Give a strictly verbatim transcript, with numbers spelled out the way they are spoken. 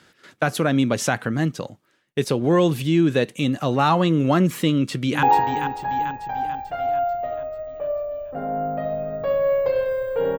That's what I mean by sacramental. It's a worldview that in allowing one thing to be, to be, to be, to be, to be, to be, to be,